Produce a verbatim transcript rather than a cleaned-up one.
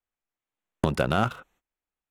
Und danach?